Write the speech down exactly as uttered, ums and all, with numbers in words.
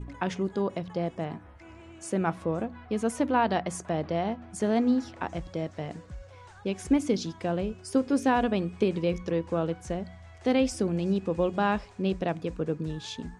a žlutou F D P. Semafor je zase vláda S P D, Zelených a F D P. Jak jsme si říkali, jsou to zároveň ty dvě trojkoalice, které jsou nyní po volbách nejpravděpodobnější.